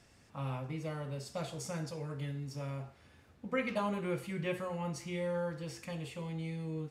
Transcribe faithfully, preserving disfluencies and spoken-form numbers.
Uh, these are the special sense organs. Uh, we'll break it down into a few different ones here, just kind of showing you